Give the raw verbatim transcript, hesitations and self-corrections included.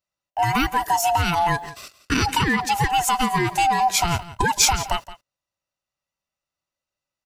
La replica così bella, anche oggi che penso davanti non c'è, non c'è.